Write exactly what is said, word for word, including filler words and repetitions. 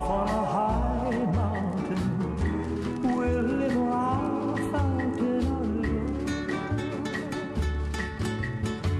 On a high mountain we'll live our fountain of love.